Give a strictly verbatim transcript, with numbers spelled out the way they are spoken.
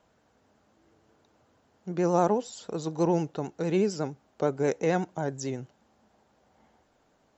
белорус с грунтом ризом пгм один